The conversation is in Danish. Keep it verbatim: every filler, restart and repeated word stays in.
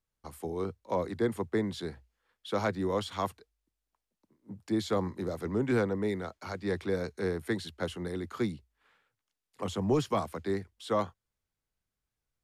har fået. Og i den forbindelse, så har de jo også haft det, som i hvert fald myndighederne mener, har de erklæret øh, fængselspersonale krig. Og som modsvar for det, så